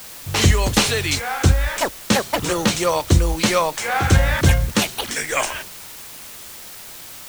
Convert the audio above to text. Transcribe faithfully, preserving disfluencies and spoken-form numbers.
New York City. New York, New York. New York.